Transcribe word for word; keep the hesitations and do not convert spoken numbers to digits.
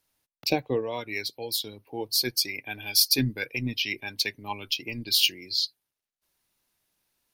Takoradi is also a port city and has timber, energy and technology industries.